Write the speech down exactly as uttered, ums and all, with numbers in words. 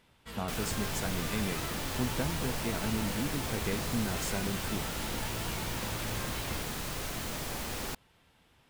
Vaters mit seinen Engeln, und dann wird er einen jeden vergelten nach seinem Tun.